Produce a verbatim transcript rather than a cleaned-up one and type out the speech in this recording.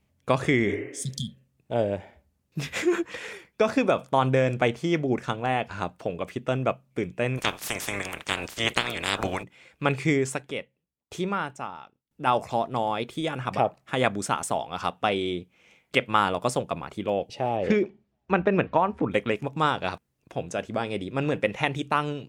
ก็คือสกิเออ ก็คือแบบตอนเดินไปที่บูธครั้งแรกครับผมกับพี่เติ้ลแบบตื่นเต้นกับสิ่งสิ่งหนึ่งเหมือนกันที่ตั้งอยู่หน้าบูธมันคือสเก็ตที่มาจากดาวเคราะห์น้อยที่ยานฮายาบุสะสองอะครับไปเก็บมาแล้วก็ส่งกลับมาที่โลกใช่คือมันเป็นเหมือนก้อนฝุ่นเล็กๆมากๆอะครับผมจะอธิบายไงดีมันเหมือนเป็นแท่นที่ตั้ง